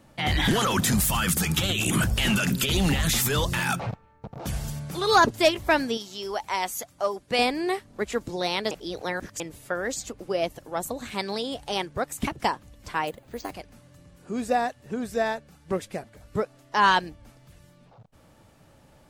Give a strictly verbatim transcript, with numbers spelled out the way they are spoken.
one oh two point five The Game and the Game Nashville app. A little update from the U S Open. Richard Bland is eight in first with Russell Henley and Brooks Koepka tied for second. Who's that? Who's that? Brooks Koepka. Bro- um,